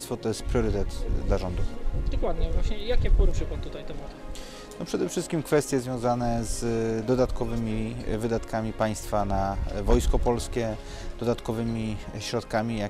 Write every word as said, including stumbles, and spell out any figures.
To jest priorytet dla rządu. Dokładnie. Właśnie jakie poruszy Pan tutaj tematy? No przede wszystkim kwestie związane z dodatkowymi wydatkami państwa na Wojsko Polskie, dodatkowymi środkami,